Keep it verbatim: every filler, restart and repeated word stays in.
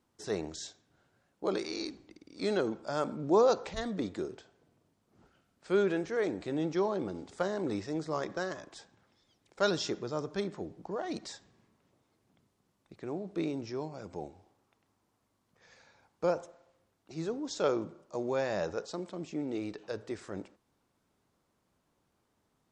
things. Well, it, you know, um, work can be good. Food and drink and enjoyment, family, things like that. Fellowship with other people, great. It can all be enjoyable. But he's also aware that sometimes you need a different